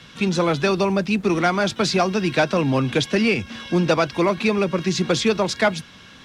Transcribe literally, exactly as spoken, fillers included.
Fins a les deu del matí, programa especial dedicat al món casteller. Un debat col·loqui amb la participació dels caps